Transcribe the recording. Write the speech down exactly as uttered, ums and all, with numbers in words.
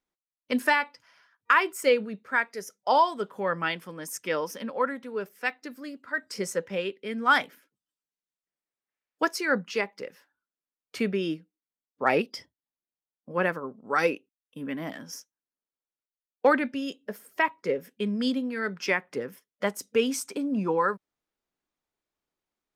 In fact, I'd say we practice all the core mindfulness skills in order to effectively participate in life. What's your objective? To be right? Whatever right even is. Or to be effective in meeting your objective that's based in your